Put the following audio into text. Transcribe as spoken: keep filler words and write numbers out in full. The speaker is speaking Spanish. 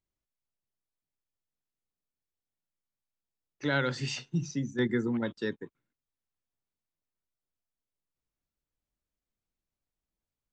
Claro, sí, sí, sí, sé que es un machete.